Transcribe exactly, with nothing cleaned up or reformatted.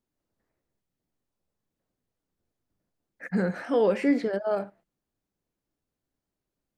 我是觉得。